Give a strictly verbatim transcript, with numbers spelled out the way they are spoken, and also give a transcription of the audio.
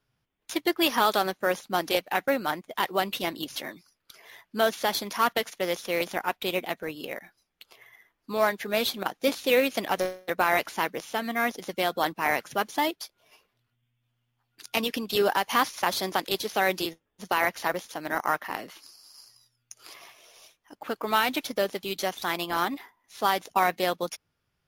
typically held on the first Monday of every month at one p m Eastern. Most session topics for this series are updated every year. More information about this series and other VIREX Cyber seminars is available on VIREX website, and you can view uh, past sessions on H S R and D's VIREX Cyber Seminar archive. A quick reminder to those of you just signing on, slides are available to